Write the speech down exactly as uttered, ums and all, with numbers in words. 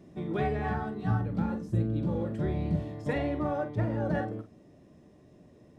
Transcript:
Way down yonder by the sycamore tree. Same old tale that the